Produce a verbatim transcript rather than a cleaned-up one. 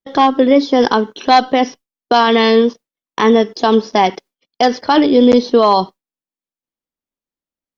The combination of trumpets, banners and a drum set is quite unusual.